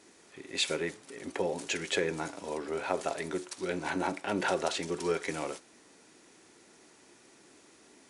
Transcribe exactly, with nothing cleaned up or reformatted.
it's very important to retain that, or have that in good and, and have that in good working order.